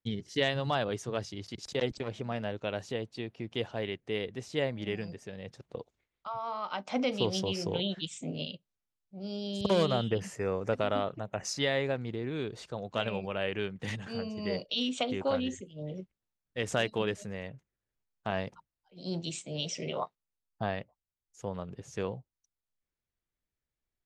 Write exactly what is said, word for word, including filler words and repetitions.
に試合の前は忙しいし、試合中は暇になるから、試合中休憩入れて、で、試合見れるんですよね、ちょっと。ああ、あ、ただでそう見そうれるのそいいですね。う。そうなんでいい。すよ。だから、なんか試合が見れる、しかもお金ももらえるみたいなう感じん、で、いい、って最高でいう感じです。すね。え、最高ですね。はい。いいですね、それは。はい。そうなんですよ。